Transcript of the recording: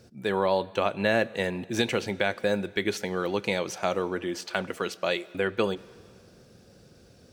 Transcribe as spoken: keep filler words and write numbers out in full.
They were all .NET, and it's interesting, back then, the biggest thing we were looking at was how to reduce time to first byte. They were building